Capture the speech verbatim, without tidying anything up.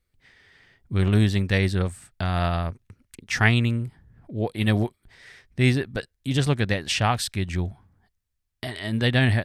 We're losing days of uh, training. You know, these. But you just look at that Sharks schedule, and, and they don't ha-